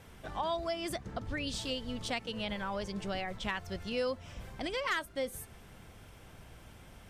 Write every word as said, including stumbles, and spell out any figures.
Always appreciate you checking in and always enjoy our chats with you. I think I asked this